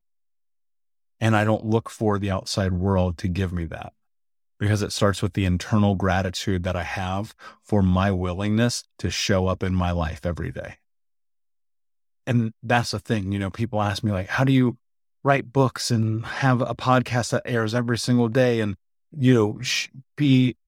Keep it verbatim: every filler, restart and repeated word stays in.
And I don't look for the outside world to give me that, because it starts with the internal gratitude that I have for my willingness to show up in my life every day. And that's the thing, you know, people ask me like, how do you write books and have a podcast that airs every single day and, you know, sh- be